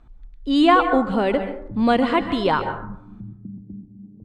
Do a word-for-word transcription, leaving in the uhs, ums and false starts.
इया उघड मऱ्हाटिया.